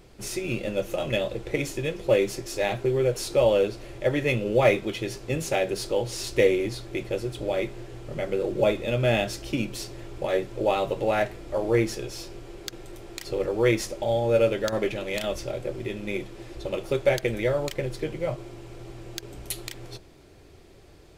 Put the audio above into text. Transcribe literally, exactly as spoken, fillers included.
see in the thumbnail, it pasted in place exactly where that skull is. Everything white, which is inside the skull, stays because it's white. Remember, the white in a mask keeps while the black erases. So it erased all that other garbage on the outside that we didn't need. So I'm going to click back into the artwork and it's good to go.